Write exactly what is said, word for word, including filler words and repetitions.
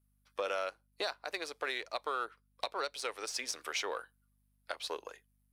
But uh, yeah, I think it's a pretty upper upper episode for this season for sure. Absolutely.